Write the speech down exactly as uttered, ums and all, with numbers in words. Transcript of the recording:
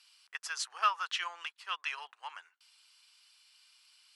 It's as well that you only killed the old woman.